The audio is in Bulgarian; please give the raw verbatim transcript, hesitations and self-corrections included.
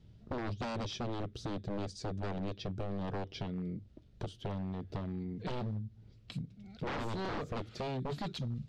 Може да е решил, нали, последните месеци едва ли не, че бил нарочен, постоянни там... Е, мисля, че